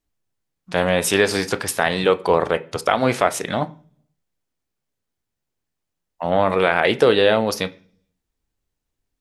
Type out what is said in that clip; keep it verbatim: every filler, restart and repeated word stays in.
Déjame decir, eso siento que está en lo correcto. Está muy fácil, ¿no? Vamos relajadito, ya llevamos tiempo.